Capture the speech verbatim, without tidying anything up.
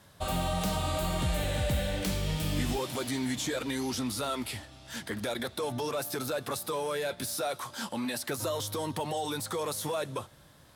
И вот в один вечерний ужин в замке, когда готов был растерзать простого я писаку, он мне сказал, что он помолвлен, скоро свадьба.